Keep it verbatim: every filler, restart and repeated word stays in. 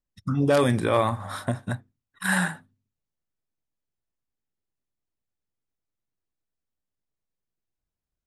سان داونز اه.